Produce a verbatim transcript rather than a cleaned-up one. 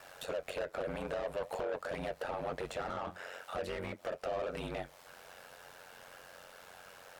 ਸੁਰੱਖਿਆ ਕਰਮੀ ਦਾ ਵੱਖੋ ਵੱਖਰੀਆਂ ਥਾਵਾਂ ਤੇ ਜਾਣਾ ਅਜੇ ਵੀ ਪੜਤਾਲ ਅਧੀਨ ਹੈ।